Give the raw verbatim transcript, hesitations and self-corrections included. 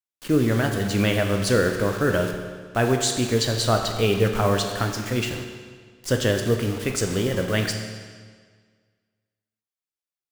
peculiar methods you may have observed or heard of by which speakers have sought to aid their powers of concentration, such as looking fixedly at a blank